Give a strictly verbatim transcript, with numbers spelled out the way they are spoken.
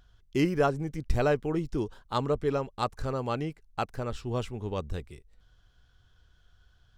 এই রাজনীতির ঠেলায় পড়েই তো আমরা পেলাম আধখানা মানিক, আধখানা সুভাষ মুখোপাধ্যায়কে